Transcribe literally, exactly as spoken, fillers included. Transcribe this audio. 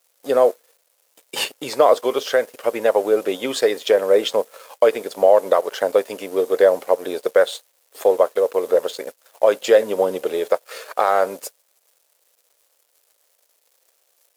you know, he's not as good as Trent. He probably never will be. You say it's generational. I think it's more than that with Trent. I think he will go down probably as the best fullback Liverpool have ever seen. I genuinely believe that. And